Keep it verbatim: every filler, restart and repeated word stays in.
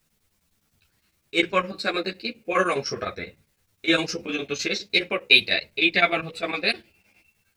এরপর হচ্ছে আমাদের কি পরের অংশটাতে এই অংশ পর্যন্ত শেষ। এরপর এইটা এইটা আবার হচ্ছে আমাদের